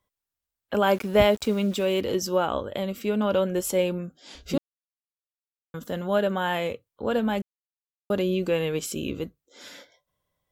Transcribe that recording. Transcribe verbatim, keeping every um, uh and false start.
like there to enjoy it as well. And if you're not on the same, if you're, then what am I? What am I? What are you going to receive? It,